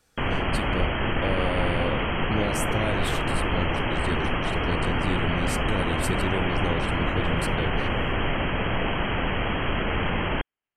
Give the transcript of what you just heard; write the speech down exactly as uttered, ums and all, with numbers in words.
Типа, э, мы остались, что-то сможем сделать, потому что эти недели мы искали, и вся деревня знала, что мы ходим искать.